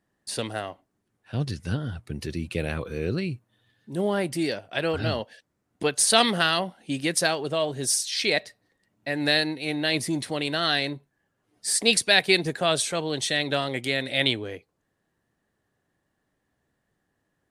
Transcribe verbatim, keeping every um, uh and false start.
somehow. How did that happen? Did he get out early? No idea. I don't wow. know. But somehow he gets out with all his shit. And then in nineteen twenty-nine, sneaks back in to cause trouble in Shandong again anyway.